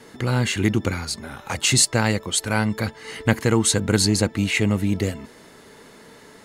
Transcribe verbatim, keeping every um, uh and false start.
Pláž lidu prázdná a čistá jako stránka, na kterou se brzy zapíše nový den.